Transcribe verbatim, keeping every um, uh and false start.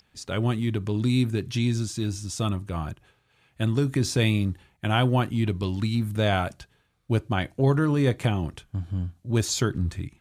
I want you to believe that Jesus is the Son of God. And Luke is saying, and I want you to believe that with my orderly account, mm-hmm. with certainty.